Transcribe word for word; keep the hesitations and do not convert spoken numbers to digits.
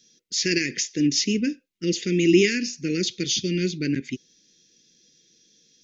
serà extensiva als familiars de les persones beneficiàries.